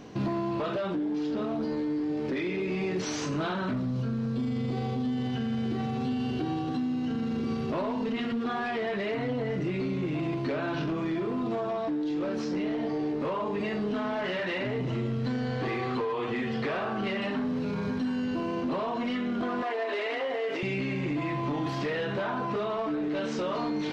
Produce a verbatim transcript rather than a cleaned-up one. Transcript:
Потому что ты весна, огненная леди, каждую ночь во сне, огненная леди приходит ко мне. Огненная леди, пусть это только сон,